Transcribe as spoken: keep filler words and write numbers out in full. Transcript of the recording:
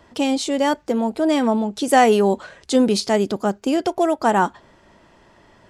研修であっても、去年はもう機材を準備したりとかっていうところから